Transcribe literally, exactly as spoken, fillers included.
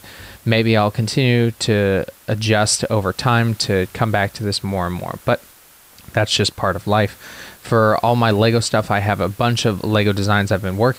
maybe I'll continue to adjust over time to come back to this more and more, but that's just part of life. For all my Lego stuff, I have a bunch of Lego designs I've been working